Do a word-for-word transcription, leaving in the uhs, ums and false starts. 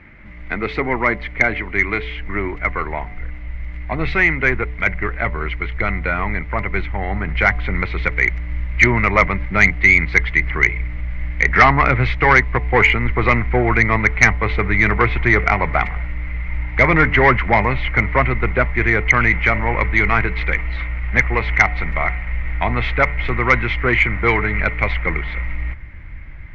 and the civil rights casualty lists grew ever longer. On the same day that Medgar Evers was gunned down in front of his home in Jackson, Mississippi, June eleventh, nineteen sixty-three, a drama of historic proportions was unfolding on the campus of the University of Alabama. Governor George Wallace confronted the Deputy Attorney General of the United States, Nicholas Katzenbach, on the steps of the registration building at Tuscaloosa.